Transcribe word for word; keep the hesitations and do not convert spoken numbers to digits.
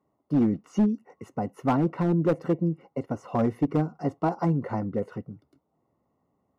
Diözie ist bei Zweikeimblättrigen etwas häufiger als bei Einkeimblättrigen.